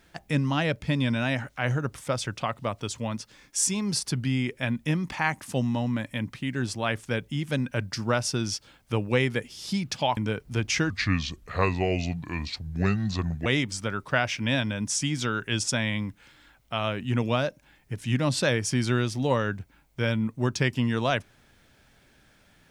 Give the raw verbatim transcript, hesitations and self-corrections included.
in my opinion, and I, I heard a professor talk about this once, seems to be an impactful moment in Peter's life that even addresses the way that he talked. The, the church is, has all those winds and waves that are crashing in, and Caesar is saying, uh, you know what? If you don't say Caesar is Lord, then we're taking your life.